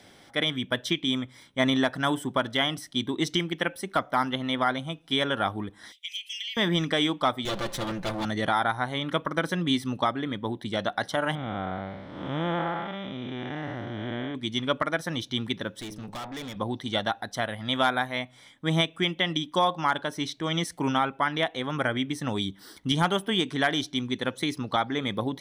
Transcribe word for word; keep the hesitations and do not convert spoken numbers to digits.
करें विपक्षी टीम यानी लखनऊ सुपर जायंट्स की, तो इस टीम की तरफ से कप्तान रहने वाले हैं के एल राहुल। में भी इनका योग काफ़ी ज़्यादा अच्छा बनता हुआ नजर आ रहा है। इनका प्रदर्शन भी इस मुकाबले में बहुत ही ज़्यादा अच्छा रहे, जिनका प्रदर्शन इस टीम की तरफ से इस मुकाबले में बहुत ही ज़्यादा अच्छा रहने वाला है वे हैं Quinton de Kock, Marcus Stoinis, Krunal Pandya एवं रवि बिश्नोई। जी हाँ दोस्तों, ये खिलाड़ी इस टीम की तरफ से इस मुकाबले में बहुत